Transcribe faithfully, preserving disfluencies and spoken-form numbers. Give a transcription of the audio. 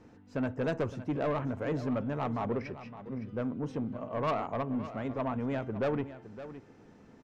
سنه ثلاثة وستين الاول احنا في عز ما بنلعب مع بروشيتش، ده موسم رائع رغم ان اسماعيل طبعا يوميها في الدوري